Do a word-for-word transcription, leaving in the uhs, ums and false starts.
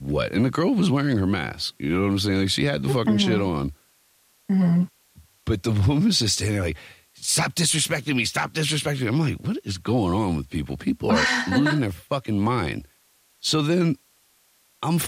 wet. And the girl was wearing her mask. You know what I'm saying? Like, she had the fucking mm-hmm. shit on. Mm-hmm. But the woman was just standing there like, stop disrespecting me. Stop disrespecting me. I'm like, what is going on with people? People are losing their fucking mind. So then I'm